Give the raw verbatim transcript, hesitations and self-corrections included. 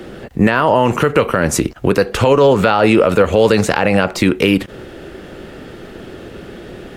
now own cryptocurrency, with a total value of their holdings adding up to eight